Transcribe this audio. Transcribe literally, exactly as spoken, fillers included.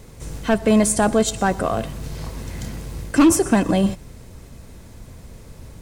have been established by God. Consequently,